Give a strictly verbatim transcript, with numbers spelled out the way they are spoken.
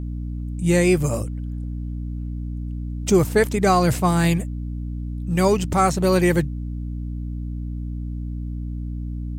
yay vote. To a fifty dollars fine, no possibility of a